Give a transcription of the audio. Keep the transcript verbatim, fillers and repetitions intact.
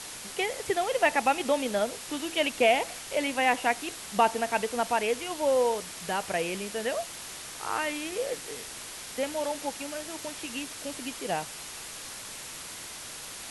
Porque senão ele vai acabar me dominando. Tudo que ele quer, ele vai achar que bater na cabeça na parede e eu vou dar pra ele, entendeu? Aí demorou um pouquinho, mas eu consegui, consegui tirar.